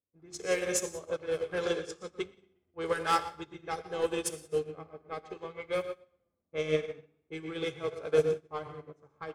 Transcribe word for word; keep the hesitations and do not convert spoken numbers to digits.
in this area, there's a lot of the highlighted hunting. We were not, we did not know this until uh, not too long ago, and it really helps identify him as a high